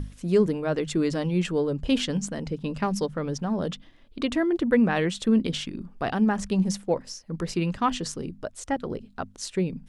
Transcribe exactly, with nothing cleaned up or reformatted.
Yielding rather to his unusual impatience than taking counsel from his knowledge, he determined to bring matters to an issue by unmasking his force and proceeding cautiously but steadily up the stream.